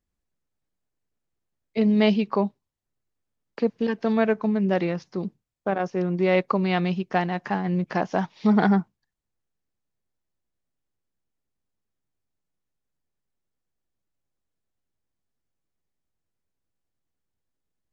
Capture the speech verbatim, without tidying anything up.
En México, ¿qué plato me recomendarías tú para hacer un día de comida mexicana acá en mi casa?